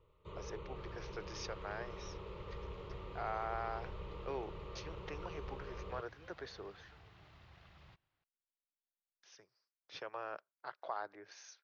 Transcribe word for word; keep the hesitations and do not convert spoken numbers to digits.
as repúblicas tradicionais, a... Oh, tem uma república que mora trinta pessoas. Sim, chama Aquarius.